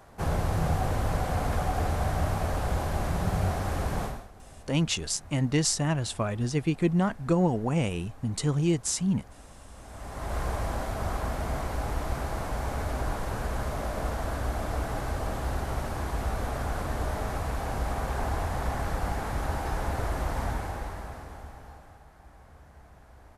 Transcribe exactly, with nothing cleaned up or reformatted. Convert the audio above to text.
Anxious and dissatisfied, as if he could not go away until he had seen it.